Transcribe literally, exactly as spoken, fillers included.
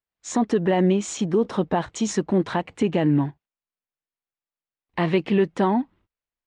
sans te blâmer si d'autres parties se contractent également. Avec le temps,